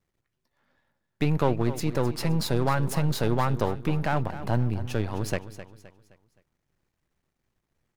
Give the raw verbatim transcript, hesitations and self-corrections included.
邊個會知道清水灣清水灣道邊間雲吞麵最好食？